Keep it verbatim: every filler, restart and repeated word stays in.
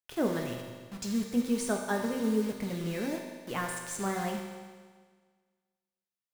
Kilmeny, do you think yourself ugly when you look in a mirror? He asked, smiling.